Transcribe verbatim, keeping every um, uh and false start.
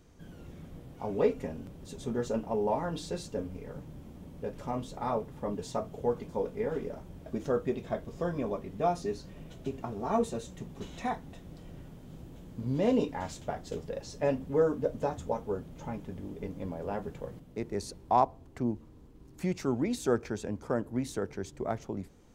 awaken. So, so there's an alarm system here that comes out from the subcortical area. With therapeutic hypothermia, what it does is it allows us to protect many aspects of this, and we're th that's what we're trying to do in, in my laboratory. It is up to future researchers and current researchers to actually